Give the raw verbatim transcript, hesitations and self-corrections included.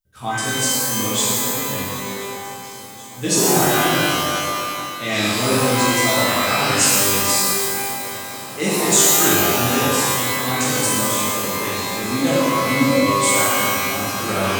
Confidence, emotion, and this is my family. And one of the things we tell our guys is, if it's true, and it is, confidence, emotion, and we know that you will be distracted throughout